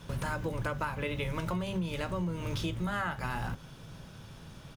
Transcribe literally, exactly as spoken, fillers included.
ตาบ่งตาบากเลยเดี๋ยวมันก็ไม่มีแล้วว่ามึงมึงคิดมากอ่ะ